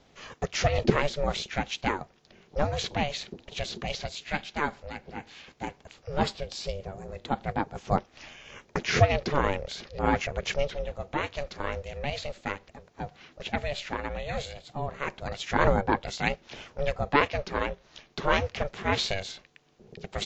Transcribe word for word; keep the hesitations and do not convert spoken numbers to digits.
But trillion times more stretched out. No new space, it's just space that's stretched out from that, that, that mustard seed that we talked about before. A trillion times larger, which means when you go back in time, the amazing fact of, of which every astronomer uses, it's old hat to an astronomer about to say, when you go back in time, time compresses the